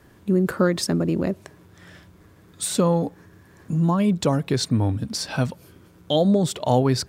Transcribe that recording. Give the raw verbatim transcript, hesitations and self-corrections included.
you encourage somebody with? So my darkest moments have almost always